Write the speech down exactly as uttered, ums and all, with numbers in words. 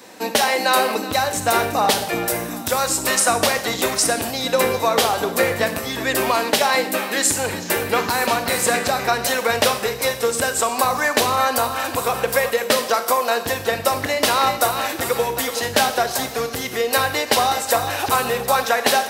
Dynamic girl start bad. Justice are where the youths them need overall. The way them deal with mankind. Listen, no I'm on this a Jack and Jill went up the hill to sell some marijuana. Pick up the bed, they broke Jack on and Jill came tumbling after. Think about beach, she daughter, she to deep in the pasture. And if one tried that